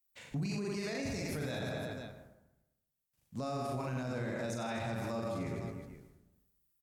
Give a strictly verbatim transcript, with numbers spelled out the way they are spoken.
We would give anything for them. Love one another as I have loved you.